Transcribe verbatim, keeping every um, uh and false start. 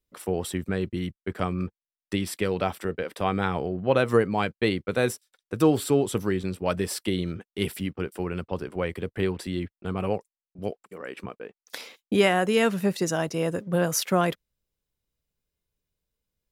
force who've maybe become de-skilled after a bit of time out or whatever it might be. But there's there's all sorts of reasons why this scheme, if you put it forward in a positive way, could appeal to you no matter what, what your age might be. Yeah, the over fifties idea that Wales Stride